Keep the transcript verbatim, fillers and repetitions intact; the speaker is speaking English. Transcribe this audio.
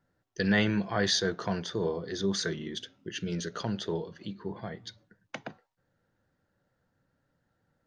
The name isocontour is also used, which means a contour of equal height.